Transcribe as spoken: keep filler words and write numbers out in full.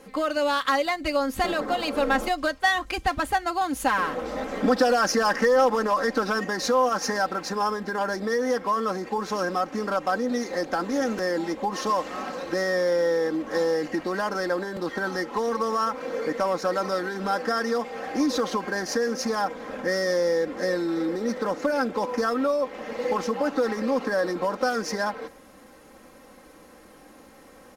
Córdoba. Adelante, Gonzalo, con la información. Contanos qué está pasando, Gonza. Muchas gracias, Geo. Bueno, esto ya empezó hace aproximadamente una hora y media con los discursos de Martín Rapanilli, eh, también del discurso del de, eh, titular de la Unión Industrial de Córdoba. Estamos hablando de Luis Macario. Hizo su presencia eh, el ministro Francos, que habló, por supuesto, de la industria, de la importancia